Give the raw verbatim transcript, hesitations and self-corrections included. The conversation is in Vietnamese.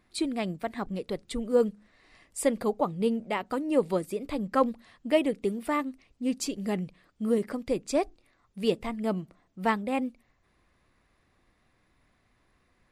chuyên ngành Văn học Nghệ thuật Trung ương. Sân khấu Quảng Ninh đã có nhiều vở diễn thành công, gây được tiếng vang như Chị Ngần, Người không thể chết, Vỉa than ngầm, Vàng đen.